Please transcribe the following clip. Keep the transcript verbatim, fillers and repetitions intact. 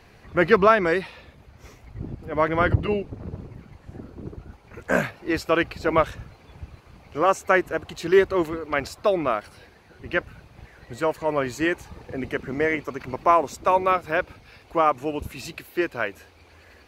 Daar ben ik heel blij mee. Ja, waar ik nou eigenlijk op doel is dat ik, zeg maar, de laatste tijd heb ik iets geleerd over mijn standaard. Ik heb mezelf geanalyseerd en ik heb gemerkt dat ik een bepaalde standaard heb qua bijvoorbeeld fysieke fitheid.